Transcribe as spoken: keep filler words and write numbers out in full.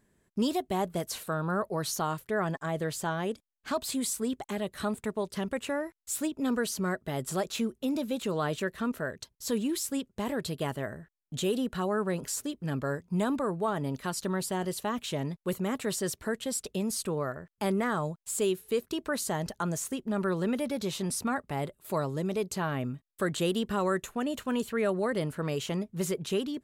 Need a bed that's firmer or softer on either side? Helps you sleep at a comfortable temperature? Sleep Number Smart Beds let you individualize your comfort, so you sleep better together. J D Power ranks Sleep Number number one in customer satisfaction with mattresses purchased in-store. And now, save fifty percent on the Sleep Number Limited Edition Smart Bed for a limited time. For J D Power twenty twenty-three award information, visit j d